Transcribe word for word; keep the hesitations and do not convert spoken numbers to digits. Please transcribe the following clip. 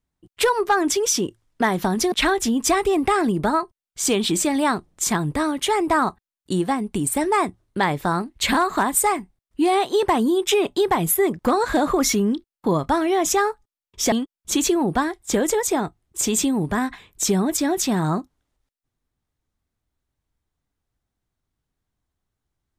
重磅惊喜！买房就超级家电大礼包，限时限量，抢到赚到，一万抵三万，买房超划算！约一百一至一百四光合户型，火爆热销，小零七七五八九九九七七五八九九九。